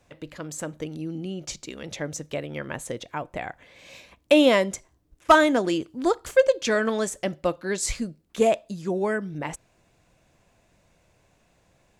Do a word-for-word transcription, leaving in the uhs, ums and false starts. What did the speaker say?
It becomes something you need to do in terms of getting your message out there. And finally, look for the journalists and bookers who get your message.